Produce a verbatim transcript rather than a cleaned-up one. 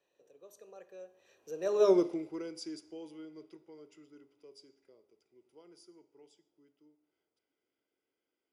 Търговска марка, за нелоялна конкуренция, използване на трупа на чужда репутация и така нататък. Но това не са въпроси, които